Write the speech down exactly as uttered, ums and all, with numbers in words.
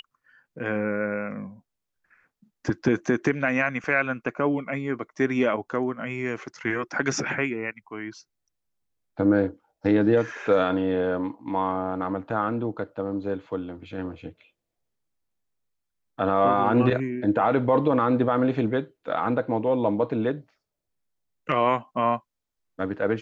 آه، ت- ت- ت- تمنع يعني فعلا تكون اي بكتيريا او كون اي فطريات، حاجه صحيه يعني كويس. تمام. هي ديت يعني ما انا عملتها عنده وكانت تمام زي الفل، مفيش اي مشاكل. طب انا عندي، والله. انت عارف برضو انا عندي بعمل ايه في البيت؟ عندك موضوع اللمبات الليد اه اه. ما بيتقابلش